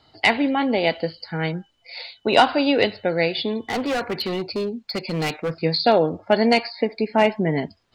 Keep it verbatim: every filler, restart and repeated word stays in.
Every Monday at this time, we offer you inspiration and the opportunity to connect with your soul for the next fifty-five minutes.